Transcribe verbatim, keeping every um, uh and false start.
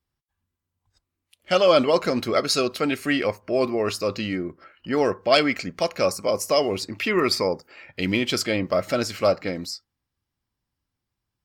Hello and welcome to episode twenty-three of Board Wars dot e u, your bi-weekly podcast about Star Wars Imperial Assault, a miniatures game by Fantasy Flight Games.